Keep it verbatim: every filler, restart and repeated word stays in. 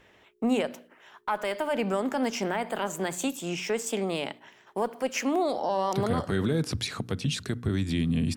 Нет, от этого ребенка начинает разносить еще сильнее. Вот почему... Э, Такая мно... появляется психопатическое поведение.